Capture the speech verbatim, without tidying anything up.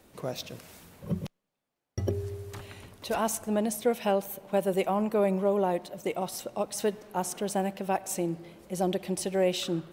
Question. To ask the Minister of Health whether the ongoing rollout of the Oxford AstraZeneca vaccine is under consideration